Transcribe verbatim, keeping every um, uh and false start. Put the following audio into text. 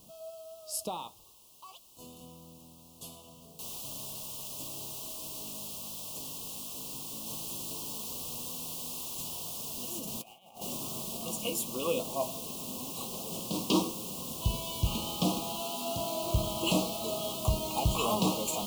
Stop. This is bad. This tastes really awful. Actually,